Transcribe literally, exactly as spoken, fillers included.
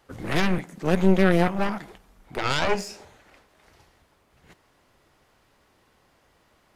Man, legendary outlaw, guys.